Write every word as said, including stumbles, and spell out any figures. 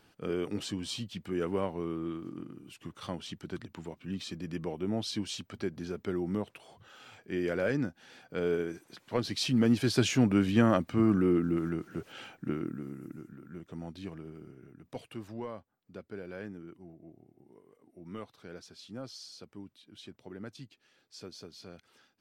Euh, on sait aussi qu'il peut y avoir, euh, ce que craint aussi peut-être les pouvoirs publics, c'est des débordements, c'est aussi peut-être des appels au meurtre et à la haine. Euh, le problème, c'est que si une manifestation devient un peu le, le, le, le, le, le, le, le comment dire, le, le porte-voix d'appel à la haine, au, au, au meurtre et à l'assassinat, ça peut aussi être problématique. Ça, ça, ça,